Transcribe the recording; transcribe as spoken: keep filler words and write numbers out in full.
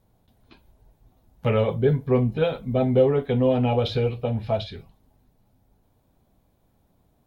Però ben prompte van veure que no anava a ser tan fàcil.